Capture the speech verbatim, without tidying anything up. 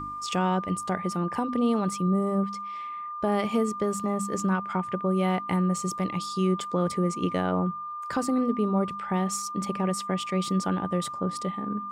his job and start his own company once he moved, but his business is not profitable yet, and this has been a huge blow to his ego, causing him to be more depressed and take out his frustrations on others close to him.